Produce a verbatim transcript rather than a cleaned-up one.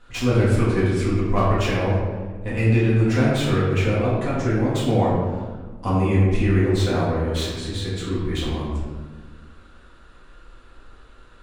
which letter filtered through the proper channel and ended in the transfer of the Shah up country once more on the imperial salary of sixty-six rupees a month.